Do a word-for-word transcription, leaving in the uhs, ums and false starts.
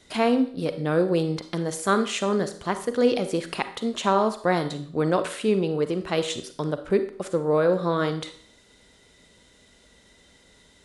came, yet no wind, and the sun shone as placidly as if Captain Charles Brandon were not fuming with impatience on the poop of the Royal Hind.